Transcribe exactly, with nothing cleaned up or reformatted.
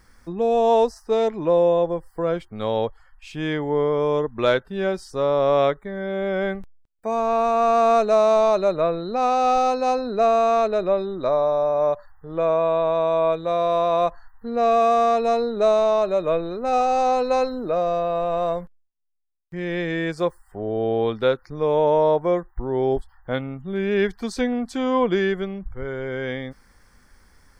lost her love fresh, no, she were bled yes again. Fa la la la la la la la la la la la la la la la la la la. He's a fool that lover proves, and live to sing to live in pain.